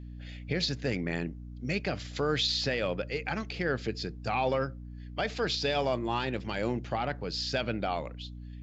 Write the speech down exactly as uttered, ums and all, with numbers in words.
Here's the thing, man. Make a first sale. I don't care if it's a dollar. My first sale online of my own product was seven dollars.